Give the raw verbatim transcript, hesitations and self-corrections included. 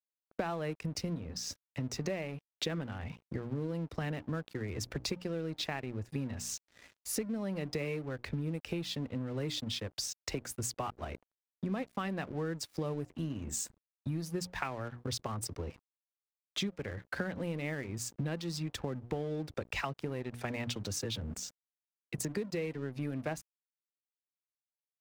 Ballet continues, and today, Gemini, your ruling planet Mercury, is particularly chatty with Venus, signaling a day where communication in relationships takes the spotlight. You might find that words flow with ease. Use this power responsibly. Jupiter, currently in Aries, nudges you toward bold but calculated financial decisions. It's a good day to review investments